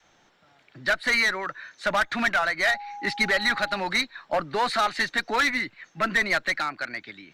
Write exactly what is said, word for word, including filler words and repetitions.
जब से ये रोड सबाठू में डाला गया है इसकी वैल्यू खत्म होगी और दो साल से इस पे कोई भी बंदे नहीं आते काम करने के लिए।